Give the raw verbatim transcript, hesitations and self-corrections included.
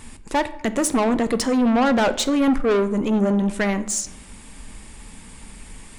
In fact, at this moment I could tell you more about Chile and Peru than England and France.